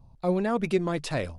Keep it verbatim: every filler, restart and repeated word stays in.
I will now begin my tale.